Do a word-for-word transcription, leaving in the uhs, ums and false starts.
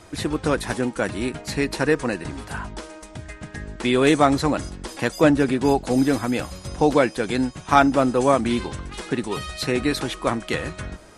시부터 자정까지 세 차례 보내드립니다. 비오에이 방송은 객관적이고 공정하며 포괄적인 한반도와 미국 그리고 세계 소식과 함께